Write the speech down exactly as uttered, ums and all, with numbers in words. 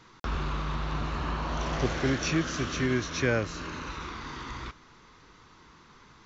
подключиться через час